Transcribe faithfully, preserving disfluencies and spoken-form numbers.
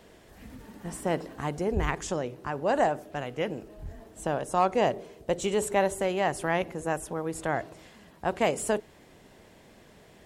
I said, I didn't actually. I would have, but I didn't. So it's all good. But you just got to say yes, right? Because that's where we start. Okay, so